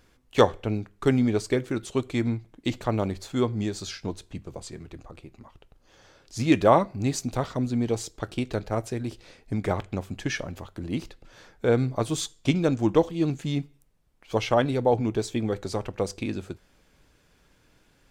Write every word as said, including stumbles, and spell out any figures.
ja, dann können die mir das Geld wieder zurückgeben. Ich kann da nichts für. Mir ist es Schnurzpiepe, was ihr mit dem Paket macht. Siehe da, nächsten Tag haben sie mir das Paket dann tatsächlich im Garten auf den Tisch einfach gelegt. Ähm, also es ging dann wohl doch irgendwie, wahrscheinlich aber auch nur deswegen, weil ich gesagt habe, da ist Käse für.